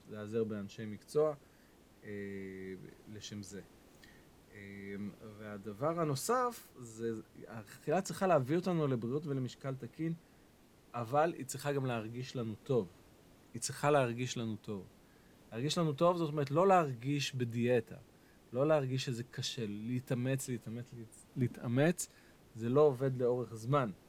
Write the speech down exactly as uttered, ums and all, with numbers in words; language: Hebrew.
להיעזר באנשי מקצוע לשם זה. והדבר הנוסף, זה, האכילה צריכה להביא אותנו לבריאות ולמשקל תקין, אבל היא צריכה גם להרגיש לנו טוב. היא צריכה להרגיש לנו טוב. להרגיש לנו טוב, זאת אומרת, לא להרגיש בדיאטה, לא להרגיש שזה קשה, להתאמץ, להתאמץ, להתאמץ, זה לא עובד לאורך זמן.